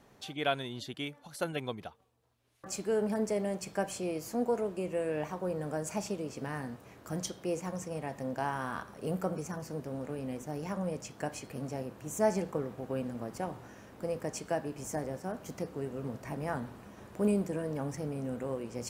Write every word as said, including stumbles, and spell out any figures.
치기라는 인식이 확산된 겁니다. 지금 현재는 집값이 숨고르기를 하고 있는 건 사실이지만 건축비 상승이라든가 인건비 상승 등으로 인해서 향후에 집값이 굉장히 비싸질 걸로 보고 있는 거죠. 그러니까 집값이 비싸져서 주택 구입을 못하면 본인들은 영세민으로 이제